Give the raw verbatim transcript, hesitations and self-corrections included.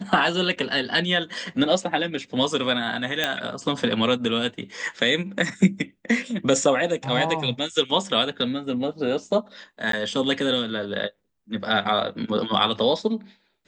عايز اقول لك ال- الانيل ان انا اصلا حاليا مش في مصر، فانا انا هنا اصلا في الامارات دلوقتي، فاهم؟ بس اوعدك اوعدك لما اه. انزل مصر، اوعدك لما انزل مصر يا اسطى، آه، ان شاء الله كده لو- لا- لا- نبقى ع- م- على تواصل،